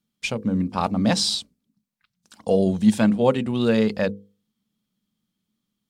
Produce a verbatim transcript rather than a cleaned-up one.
workshop med min partner Mads, og vi fandt hurtigt ud af, at